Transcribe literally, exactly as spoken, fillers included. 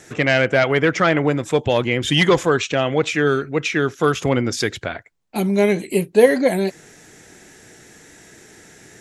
looking at it that way. They're trying to win the football game. So you go first, John. What's your what's your first one in the six pack? I'm gonna if they're gonna